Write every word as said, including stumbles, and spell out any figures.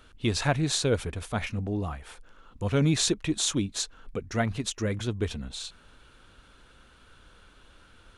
He has had his surfeit of fashionable life, not only sipped its sweets, but drank its dregs of bitterness.